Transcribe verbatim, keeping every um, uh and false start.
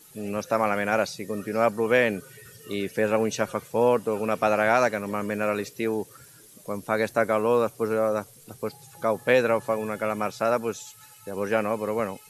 no està malament ara. Si continua plovent i fes algun xàfec fort o alguna pedregada, que normalment ara a l'estiu, quan fa aquesta calor, després, després cau pedra o fa una calamarsada, doncs, llavors ja no, però bueno,